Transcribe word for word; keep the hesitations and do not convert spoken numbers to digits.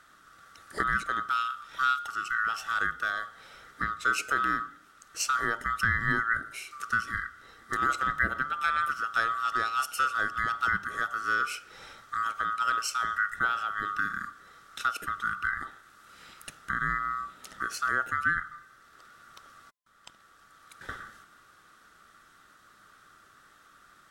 And he's going to be here because it's much harder than just going to sidewalk into euros. Because you know it's going to be on the back end because you're going to have the access out the back end to hear this. And I'm going to sound it while I'm with the catch computer. But the sidewalk into you.